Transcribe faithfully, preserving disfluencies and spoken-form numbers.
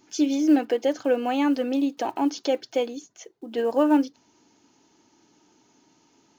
L'activisme peut être le moyen de militants anticapitalistes ou de revendications.